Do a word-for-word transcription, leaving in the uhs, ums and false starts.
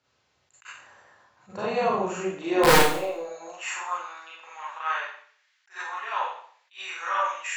Да я уже делал, мне ничего не помогает. Ты гулял и играл, ничего.